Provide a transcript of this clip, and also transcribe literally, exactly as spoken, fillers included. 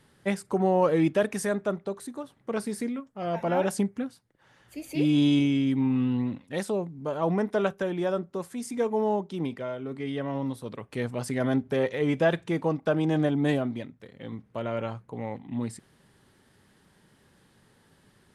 es como evitar que sean tan tóxicos, por así decirlo, a Ajá. palabras simples. Sí, sí. Y mm, eso va- aumenta la estabilidad tanto física como química, lo que llamamos nosotros, que es básicamente evitar que contaminen el medio ambiente, en palabras como muy simples.